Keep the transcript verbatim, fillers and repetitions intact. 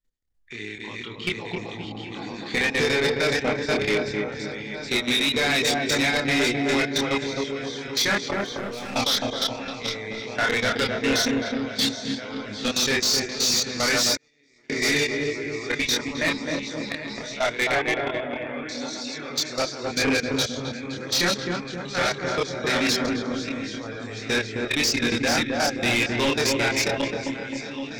Eh, con tu equipo, gerente de ventas de mensajes, que me diga enseñarme cuáles entonces parece que reviso agregar se va a poner en la solución para que esto de visibilidad de dónde está